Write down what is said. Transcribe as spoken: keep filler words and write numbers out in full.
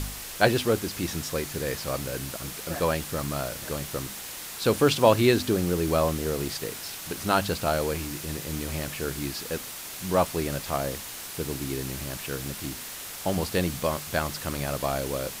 I just wrote this piece in Slate today, so I'm I'm, I'm going from uh, going from. So first of all, he is doing really well in the early states, but it's not just Iowa. He, in, in New Hampshire, he's at roughly in a tie for the lead in New Hampshire, and if he almost any bounce coming out of Iowa